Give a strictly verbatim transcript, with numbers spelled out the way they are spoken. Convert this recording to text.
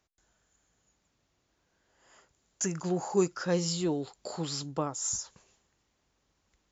ты глухой козел кузбасс